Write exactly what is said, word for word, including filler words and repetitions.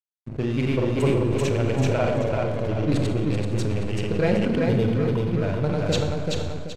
del libro di trenta, trenta, trenta,